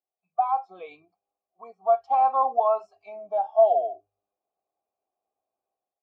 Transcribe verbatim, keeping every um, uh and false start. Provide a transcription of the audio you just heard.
battling with whatever was in the hole.